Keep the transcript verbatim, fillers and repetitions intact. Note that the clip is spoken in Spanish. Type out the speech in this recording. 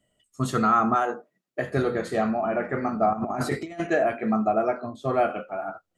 funcionaba mal, este, lo que hacíamos era que mandábamos a ese cliente a que mandara la consola a reparar.